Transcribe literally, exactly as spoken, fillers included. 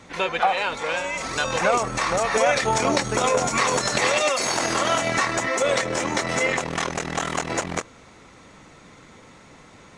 No, but the ounce, right? Not no, no, that's one.